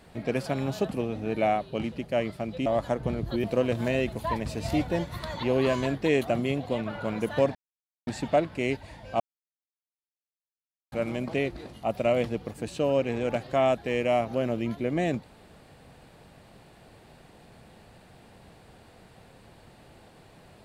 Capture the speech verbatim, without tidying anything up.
Interesan a nosotros desde la política infantil trabajar con el controles médicos que necesiten y obviamente también con, con deporte municipal que realmente a través de profesores, de horas cátedras, bueno, de implementos.